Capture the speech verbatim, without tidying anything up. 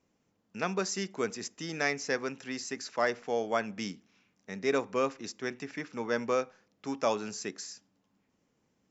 number sequence is T nine seven three six five four one B and date of birth is twenty fifth November two thousand six